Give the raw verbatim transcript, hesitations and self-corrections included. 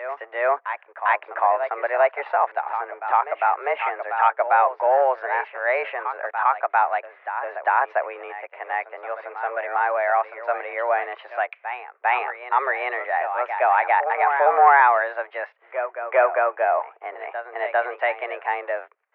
to do, I can call, I can call somebody like yourself, Dawson, and talk about missions, or talk about goals and aspirations, or talk about like those dots that we need to connect, and you'll send somebody my way, or I'll send somebody your way, and it's just like, bam, bam, I'm re-energized. Let's go. I got, I got four more hours of just go, go, go, go, go, and and it doesn't take any kind of